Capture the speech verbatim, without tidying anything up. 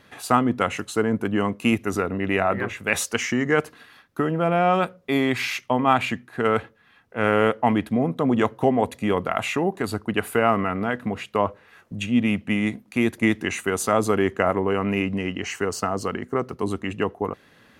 számítások szerint egy olyan kétezer milliárdos igen. veszteséget könyvel el, és a másik, amit mondtam, ugye a kamatkiadások, ezek ugye felmennek most a gé dé pé két-két egész öt százalékáról olyan négy-négy egész öt százalékra, tehát azok is gyakorlatilag